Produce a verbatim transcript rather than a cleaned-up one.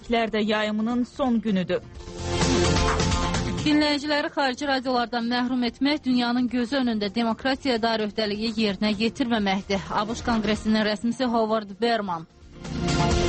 de yayımının son günüdür. Dinləyiciləri xarici radiolardan məhrum etmək dünyanın gözü önündə demokratiya dair öhdəliyi yerinə yetirməməkdir. ABŞ Konqresinin rəsmisi Howard Berman.